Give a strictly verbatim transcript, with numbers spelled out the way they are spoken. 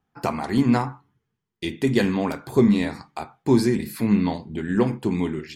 Marta Marina est également la première à poser les fondements de l'entomologie.